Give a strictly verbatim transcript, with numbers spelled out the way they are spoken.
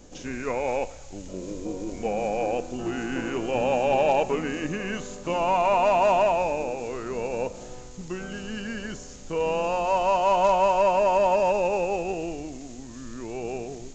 Чия луна плыла, блистая, блистая.